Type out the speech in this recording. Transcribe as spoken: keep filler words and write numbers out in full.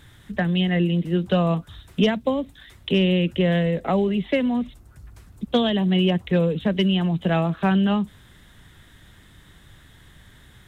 también el Instituto IAPOS, que, que agudicemos todas las medidas que ya teníamos trabajando